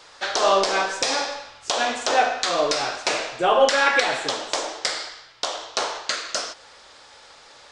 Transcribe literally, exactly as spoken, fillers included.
overlap step, side step, overlap step. Double back S's.